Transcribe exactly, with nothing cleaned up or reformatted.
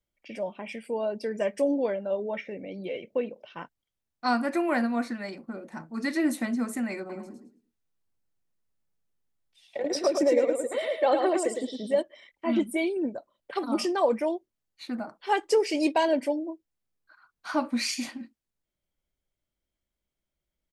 这种，还是说就是在中国人的卧室里面也会有它？啊，在中国人的卧室里面也会有它。我觉得这是全球性的一个东西。全球性的一个东西，然后它会显示时间，它是坚硬的，它不是闹钟。是的，它就是一般的钟吗？它不是。